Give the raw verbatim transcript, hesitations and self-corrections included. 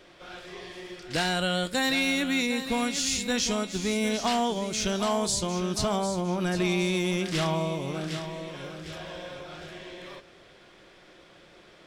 در غریبی کشته شد بی آشنا سلطان علی.